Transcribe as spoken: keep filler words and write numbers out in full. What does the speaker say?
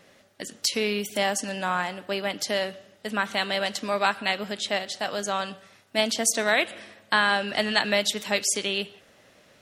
was it two thousand nine, we went to, with my family, I went to Mooroolbark Neighbourhood Church that was on Manchester Road, um, and then that merged with Hope City.